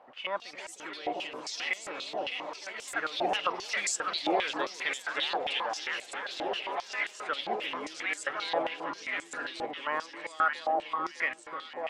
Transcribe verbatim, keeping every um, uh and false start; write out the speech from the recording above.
camping situations change, you know, you have a piece of gear that can adapt to that. So you can use it as a hammock, you can use it as a ground clock, you can